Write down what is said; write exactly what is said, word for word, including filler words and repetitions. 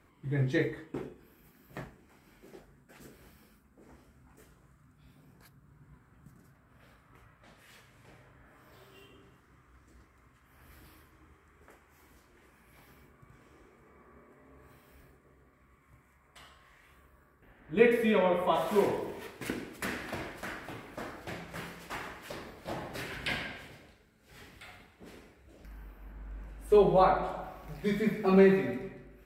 You can check. Let's see our first floor. So what? This is amazing.